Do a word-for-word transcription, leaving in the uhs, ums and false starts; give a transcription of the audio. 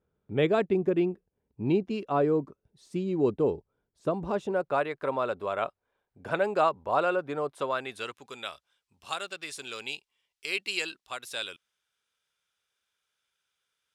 mega tinkering, నీతి ఆయోగ్ సీఈఓతో సంభాషణ కార్యక్రమాల ద్వారా ఘనంగా బాలల దినోత్సవాన్ని జరుపుకున్న భారతదేశంలోని ఏటీఎల్ పాఠశాలలు